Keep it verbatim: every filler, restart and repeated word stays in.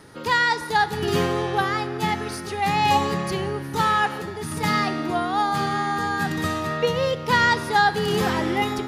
'Cause of you, I never strayed too far from the sidewalk. Because of you, I learned to